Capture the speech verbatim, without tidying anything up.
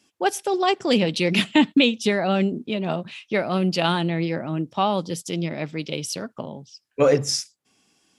what's the likelihood you're going to meet your own, you know, your own John or your own Paul just in your everyday circles? Well, it's,